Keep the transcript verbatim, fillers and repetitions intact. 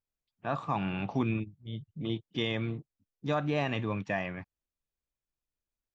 แล้วของคุณมีมีเกมยอดแย่ในดวงใจไหม